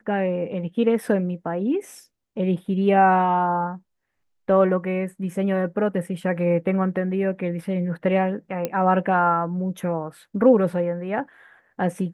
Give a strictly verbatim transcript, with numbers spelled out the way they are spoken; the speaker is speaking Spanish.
ca- eh, elegir eso en mi país, elegiría todo lo que es diseño de prótesis, ya que tengo entendido que el diseño industrial eh, abarca muchos rubros hoy en día. Así